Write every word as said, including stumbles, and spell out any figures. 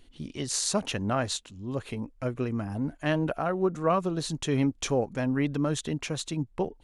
He is such a nice-looking, ugly man, and I would rather listen to him talk than read the most interesting book.